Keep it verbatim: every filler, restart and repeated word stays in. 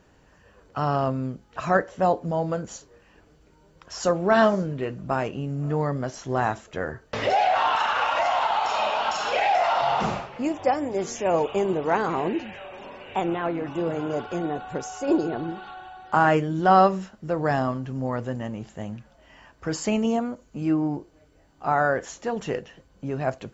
um, heartfelt moments, surrounded by enormous laughter. You've done this show in the round, and now you're doing it in a proscenium. I love the round more than anything. Proscenium, you are stilted. You have to